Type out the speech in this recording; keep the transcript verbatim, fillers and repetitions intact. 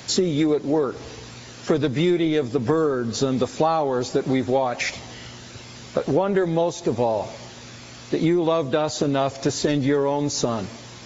see you at work, for the beauty of the birds and the flowers that we've watched. But wonder most of all that you loved us enough to send your own Son